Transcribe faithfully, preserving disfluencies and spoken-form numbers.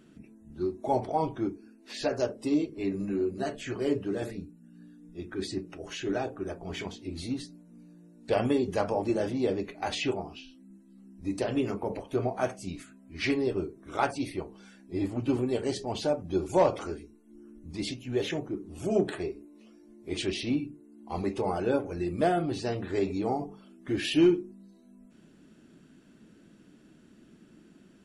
de comprendre que s'adapter est le naturel de la vie, et que c'est pour cela que la conscience existe, permet d'aborder la vie avec assurance, détermine un comportement actif, généreux, gratifiant, et vous devenez responsable de votre vie, des situations que vous créez, et ceci en mettant à l'œuvre les mêmes ingrédients que ceux